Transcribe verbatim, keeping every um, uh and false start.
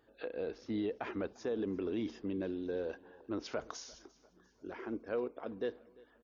سي أحمد سالم بالغيث من من صفاقس، لحنتها وتعدت